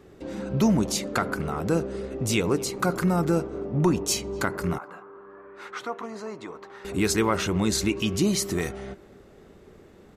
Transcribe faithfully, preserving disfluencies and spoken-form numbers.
Думать как надо, делать как надо, быть как надо. Что произойдет, если ваши мысли и действия